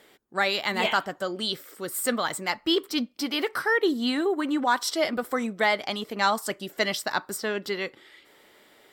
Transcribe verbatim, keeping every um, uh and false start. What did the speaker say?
right? And yeah. I thought that the leaf was symbolizing that. Beep, did, did it occur to you when you watched it and before you read anything else? Like, you finished the episode, did it...